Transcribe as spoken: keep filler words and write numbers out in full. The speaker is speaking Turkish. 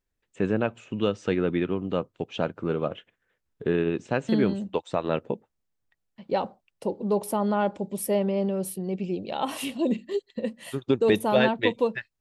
Sezen Aksu da sayılabilir. Onun da pop şarkıları var. Ee, sen seviyor musun Hmm. doksanlar pop? Ya to- doksanlar popu sevmeyen ölsün, ne bileyim ya. Yani Dur dur beddua doksanlar etme. popu.